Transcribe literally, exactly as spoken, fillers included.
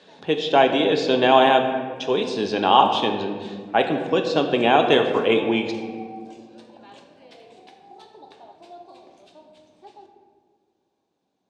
pitched ideas, so now I have choices and options, and I can put something out there for eight weeks.